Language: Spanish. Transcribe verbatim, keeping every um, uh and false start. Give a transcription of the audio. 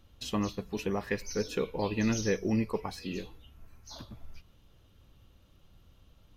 son los de fuselaje estrecho o aviones de único pasillo.